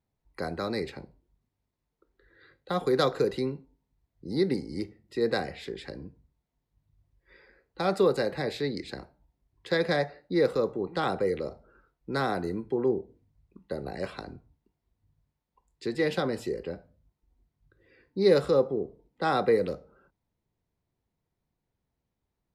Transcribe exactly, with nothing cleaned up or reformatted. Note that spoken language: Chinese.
赶到内城。他回到客厅，以礼接待使臣。他坐在太师椅上，拆开叶赫部大贝勒纳林布路的来函，只见上面写着：叶赫部大贝勒